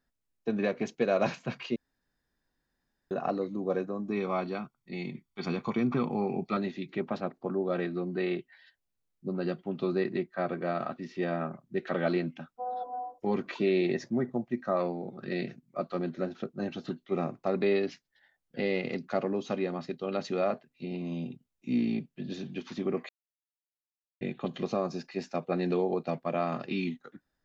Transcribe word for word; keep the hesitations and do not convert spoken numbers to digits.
tendría que esperar hasta que a los lugares donde vaya, eh, pues haya corriente o, o planifique pasar por lugares donde, donde haya puntos de, de carga, así sea de carga lenta, porque es muy complicado eh, actualmente la, infra- la infraestructura. Tal vez eh, el carro lo usaría más que todo en la ciudad y, y pues, yo, yo estoy seguro que eh, con todos los avances que está planeando Bogotá para, y